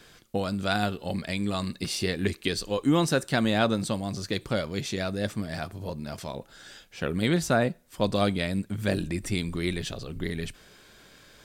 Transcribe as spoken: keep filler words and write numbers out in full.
og enhver om England ikke lykkes. Og uansett hva vi gjør den sommeren, så skal jeg prøve å ikke gjøre det for meg her på podden i hvert fall. Selv om jeg vil si, fra dag én, veldig Team Grealish, altså Grealish.